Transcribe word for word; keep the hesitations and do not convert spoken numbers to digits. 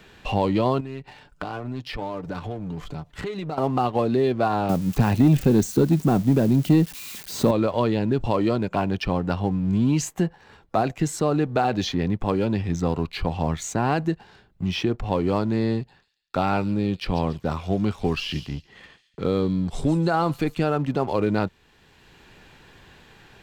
پایان قرن چهاردهم گفتم. خیلی برام مقاله و تحلیل فرستادید مبنی بر این که سال آینده پایان قرن چهاردهم نیست، بلکه سال بعدشه، یعنی پایان هزار و چهارصد میشه پایان قرن چهاردهم خورشیدی. خوندم، فکر کردم، دیدم آره نه